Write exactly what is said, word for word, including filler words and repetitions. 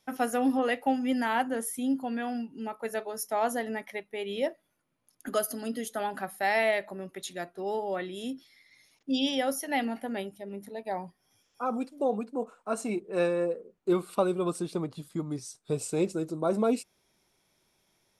fazer um rolê combinado, assim, comer um, uma coisa gostosa ali na creperia. Eu gosto muito de tomar um café, comer um petit gâteau ali. E ir ao cinema também, que é muito legal. Ah, muito bom, muito bom. Assim, é, eu falei pra vocês também de filmes recentes, né, e tudo mais, mas